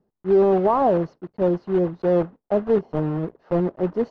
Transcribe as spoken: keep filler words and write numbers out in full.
You are wise because you observe everything from a distance.